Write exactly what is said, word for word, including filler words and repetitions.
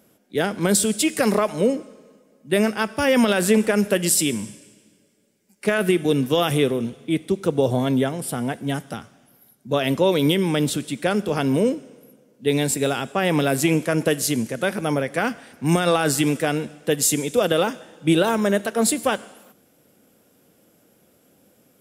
ya, mensucikan Rabbmu dengan apa yang melazimkan tajsim. Kadzibun zahirun, itu kebohongan yang sangat nyata. Bahwa engkau ingin mensucikan Tuhanmu dengan segala apa yang melazimkan tajsim. Kata kata mereka, melazimkan tajsim itu adalah bila menetapkan sifat.